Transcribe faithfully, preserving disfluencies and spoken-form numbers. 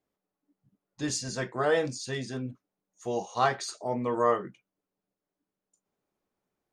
This is a grand season for hikes on the road.